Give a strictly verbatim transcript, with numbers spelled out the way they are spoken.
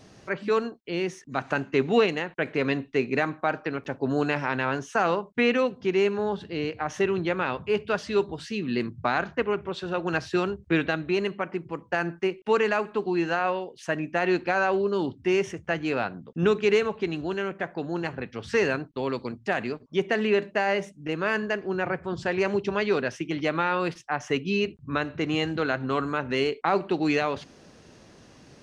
La región es bastante buena, prácticamente gran parte de nuestras comunas han avanzado, pero queremos eh, hacer un llamado. Esto ha sido posible en parte por el proceso de vacunación, pero también en parte importante por el autocuidado sanitario que cada uno de ustedes se está llevando. No queremos que ninguna de nuestras comunas retrocedan, todo lo contrario, y estas libertades demandan una responsabilidad mucho mayor, así que el llamado es a seguir manteniendo las normas de autocuidado.